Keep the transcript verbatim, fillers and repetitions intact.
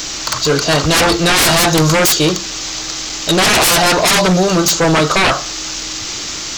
So okay, now, now I have the reverse key. And now I have all the movements for my car.